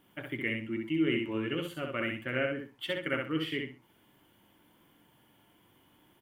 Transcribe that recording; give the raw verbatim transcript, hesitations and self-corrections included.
gráfica intuitiva y poderosa para instalar Chakra Project